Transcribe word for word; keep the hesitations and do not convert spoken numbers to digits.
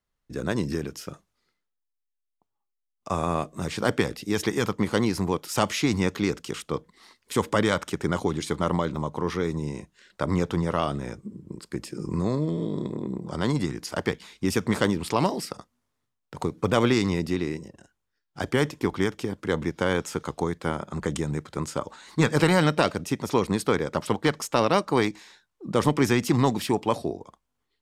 она не делится. А, значит, опять, если этот механизм вот, сообщения клетки, что все в порядке, ты находишься в нормальном окружении, там нету ни раны, так сказать, ну, она не делится. Опять, если этот механизм сломался, такое подавление деления, опять-таки у клетки приобретается какой-то онкогенный потенциал. Нет, это реально так, это действительно сложная история. Там, чтобы клетка стала раковой, должно произойти много всего плохого.